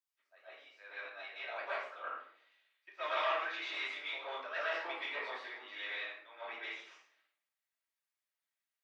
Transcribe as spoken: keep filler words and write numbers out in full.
Era Western, si trovano al tredicesimi con tre sconfitte consecutive, numeri bessi.